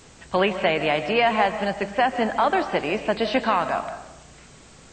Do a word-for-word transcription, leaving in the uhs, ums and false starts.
Police say the idea has been a success in other cities such as Chicago.